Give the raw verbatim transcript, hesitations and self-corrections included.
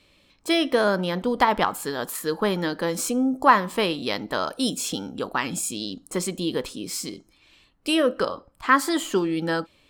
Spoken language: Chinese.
这个年度代表词的词汇呢，跟新冠肺炎的疫情有关系，这是第一个提示。第二个，它是属于呢